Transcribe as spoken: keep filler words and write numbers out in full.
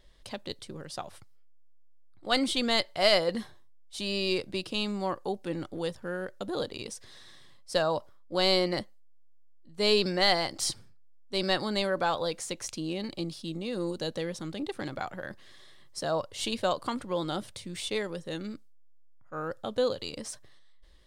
kept it to herself. When she met Ed, she became more open with her abilities. So when they met, they met when they were about like sixteen, and he knew that there was something different about her. So she felt comfortable enough to share with him her abilities.